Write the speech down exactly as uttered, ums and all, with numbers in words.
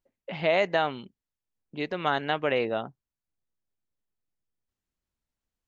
है दम, ये तो मानना पड़ेगा।